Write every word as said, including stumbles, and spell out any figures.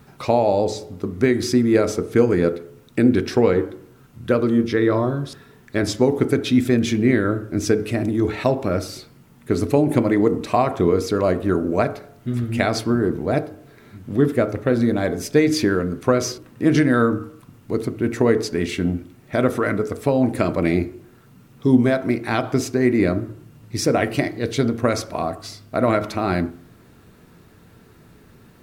calls the big C B S affiliate in Detroit, W J R, and spoke with the chief engineer and said, can you help us? Because the phone company wouldn't talk to us. They're like, you're what? Mm-hmm. Casper, what? We've got the President of the United States here, and the press engineer with the Detroit station had a friend at the phone company who met me at the stadium. He said, I can't get you in the press box. I don't have time.